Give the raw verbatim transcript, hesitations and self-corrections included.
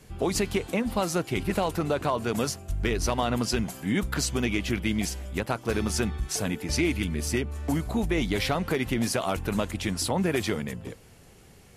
Oysaki en fazla tehdit altında kaldığımız ve zamanımızın büyük kısmını geçirdiğimiz yataklarımızın sanitize edilmesi, uyku ve yaşam kalitemizi arttırmak için son derece önemli.